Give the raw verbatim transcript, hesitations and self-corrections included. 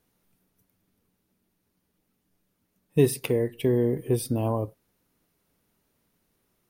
His character is now a